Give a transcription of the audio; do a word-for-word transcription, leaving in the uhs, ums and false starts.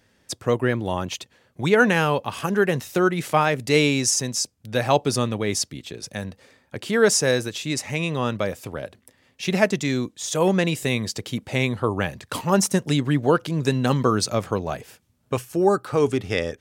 program launched, we are now one hundred thirty-five days since the help is on the way speeches. And Akira says that she is hanging on by a thread. She'd had to do so many things to keep paying her rent, constantly reworking the numbers of her life. Before COVID hit,